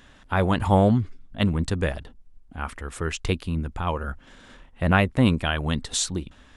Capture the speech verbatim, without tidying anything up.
I went home and went to bed, after first taking the powder, and I think I went to sleep.